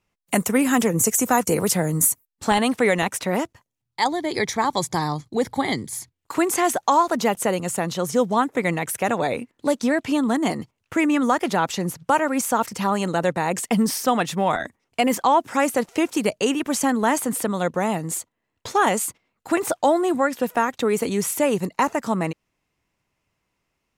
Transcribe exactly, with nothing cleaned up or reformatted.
and three sixty-five day returns. Planning for your next trip? Elevate your travel style with Quince. Quince has all the jet-setting essentials you'll want for your next getaway, like European linen, premium luggage options, buttery soft Italian leather bags, and so much more. And is all priced at fifty to eighty percent less than similar brands. Plus, Quince only works with factories that use safe and ethical manufacturing.